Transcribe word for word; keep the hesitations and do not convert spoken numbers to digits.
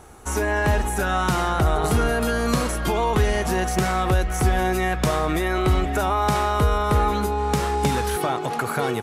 Serca, żeby móc powiedzieć, nawet cię nie pamiętam. Ile trwa odkochanie?